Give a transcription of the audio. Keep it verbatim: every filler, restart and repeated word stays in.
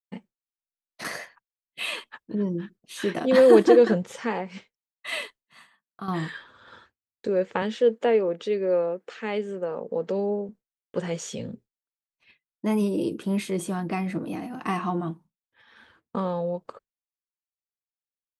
嗯，是的。因为我这个很菜。嗯。对，凡是带有这个拍子的，我都不太行。那你平时喜欢干什么呀？有爱好吗？嗯，我可